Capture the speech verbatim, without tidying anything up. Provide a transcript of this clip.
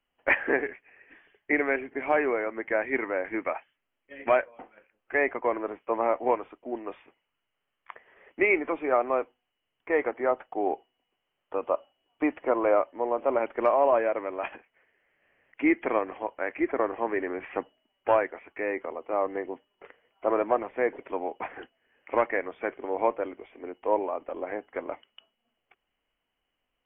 ilmeisesti haju ei ole mikään hirveän hyvä. Vai keikkakonvertit on vähän huonossa kunnossa. Niin, niin tosiaan noi keikat jatkuu tota, pitkälle ja me ollaan tällä hetkellä Alajärvellä Kitron, äh, Kitron Hovi-nimisessä paikassa keikalla. Tää on niinku tämmönen vanha seitsemänkymmentäluvun rakennus, seitsemänkymmentäluvun hotelli, jossa me nyt ollaan tällä hetkellä.